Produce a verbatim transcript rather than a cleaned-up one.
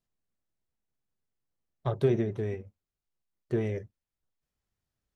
啊，对对对对。